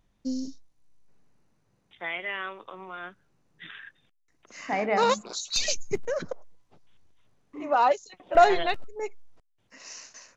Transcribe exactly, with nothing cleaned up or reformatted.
Salam, Oma. Salam. ഈ വായിച്ചോ ഇന്നലെ